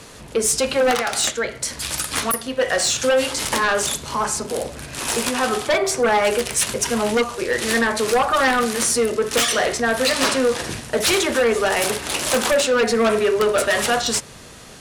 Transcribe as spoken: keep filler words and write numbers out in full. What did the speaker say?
is stick your leg out straight. You want to keep it as straight as possible. If you have a bent leg, it's, it's going to look weird. You're going to have to walk around in the suit with bent legs. Now, if you're going to do a digitigrade leg, of course your legs are going to be a little bit bent. That's just